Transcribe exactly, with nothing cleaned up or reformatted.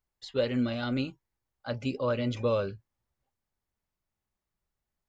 were in Miami at the Orange Bowl.